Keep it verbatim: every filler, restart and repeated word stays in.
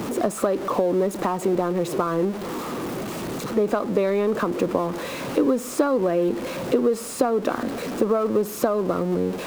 a slight coldness passing down her spine. They felt very uncomfortable. It was so late. It was so dark. The road was so lonely.